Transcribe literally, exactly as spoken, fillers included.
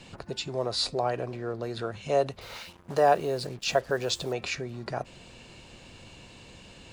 that you want to slide under your laser head. That is a checker just to make sure you got